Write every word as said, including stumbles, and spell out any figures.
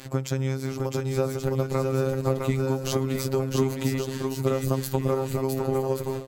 Ukończenie jest już modernizacja tak naprawdę parkingu przy ulicy Dąbrówki wraz z poprawą tego układu.